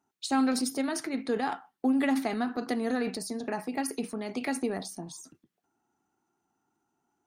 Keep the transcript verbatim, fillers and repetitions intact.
Segons el sistema d'escriptura, un grafema pot tenir realitzacions gràfiques i fonètiques diverses.